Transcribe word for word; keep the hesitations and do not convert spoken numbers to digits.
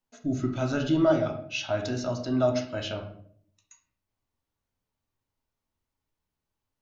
Rufe Passagier Meier, schalte es aus dem Lautsprecher.